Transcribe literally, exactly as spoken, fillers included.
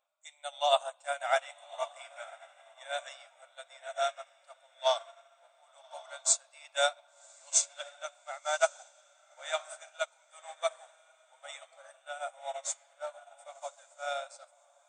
إن الله كان عليكم رقيبا يا أيها الذين آمنوا اتقوا الله وقولوا قولا سديدا يصلح لكم أعمالكم ويغفر لكم ذنوبكم ومن يطع الله ورسوله فقد فاز